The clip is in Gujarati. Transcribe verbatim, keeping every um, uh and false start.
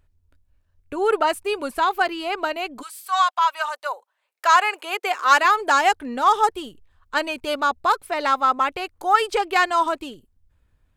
ટૂર બસની મુસાફરીએ મને ગુસ્સો અપાવ્યો હતો કારણ કે તે આરામદાયક નહોતી અને તેમાં પગ ફેલાવવા માટે કોઈ જગ્યા નહોતી.